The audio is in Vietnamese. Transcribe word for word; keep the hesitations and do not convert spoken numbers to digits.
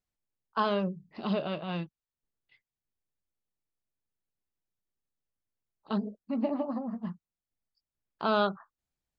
ờ ờ ờ ờ ờ. Ờ,